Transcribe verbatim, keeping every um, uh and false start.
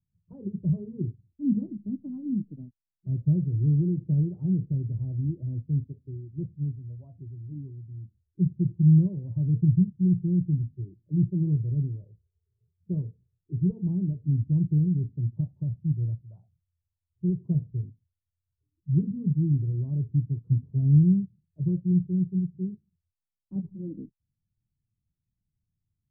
Hi, Lisa. How are you? I'm good. Thanks for having me today. My pleasure. We're really excited. I'm excited to have you, and I think that the listeners and the watchers of the video will be interested to know how they can beat the insurance industry, at least a little bit anyway. So, if you don't mind, let me jump in with some tough questions right off the bat. First question. Would you agree that a lot of people complain about the insurance industry? Absolutely.